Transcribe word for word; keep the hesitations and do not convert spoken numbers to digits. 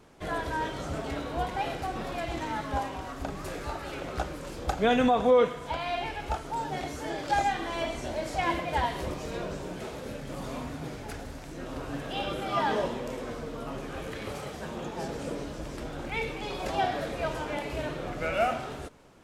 Vi har nummer sju. Huvudfunktionen sidare med käkar. Insidan. Ryck lite ner och se om man reagerar på det.